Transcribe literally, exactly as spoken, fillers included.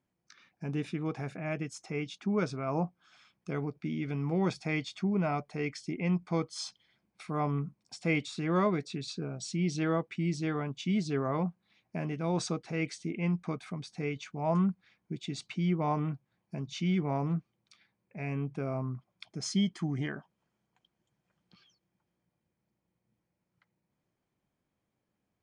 And if we would have added stage two as well, there would be even more. Stage two now takes the inputs from stage zero, which is uh, C zero, P zero, and G zero, and it also takes the input from stage one, which is P one and G one, and um, the C two here.